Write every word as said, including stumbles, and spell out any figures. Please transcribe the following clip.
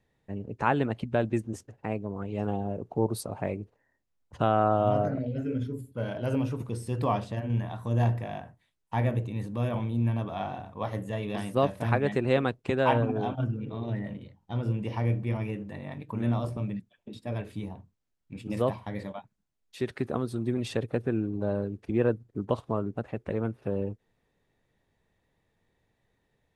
يعني اتعلم اكيد بقى البيزنس من حاجه معينه، كورس او حاجه. ف عامة أنا لازم أشوف لازم أشوف قصته عشان أخدها كحاجة بتنسباير مني إن أنا أبقى واحد زيه، يعني أنت بالظبط، فاهم حاجه يعني. تلهمك كده. حجم أمازون أه يعني أمازون دي حاجة كبيرة جدا، يعني كلنا مم. أصلا بنشتغل فيها، مش بالظبط. نفتح حاجة شبهها. شركه امازون دي من الشركات ال- الكبيره الضخمه اللي فتحت تقريبا في